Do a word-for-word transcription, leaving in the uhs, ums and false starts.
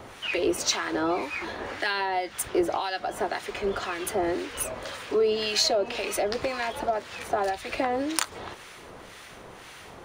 based channel that is all about South African content. We showcase everything that's about South Africans.